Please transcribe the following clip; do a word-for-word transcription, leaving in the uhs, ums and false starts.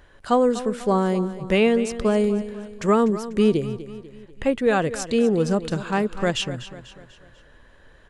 Colors were flying, bands playing, drums beating. Patriotic steam was up to high pressure.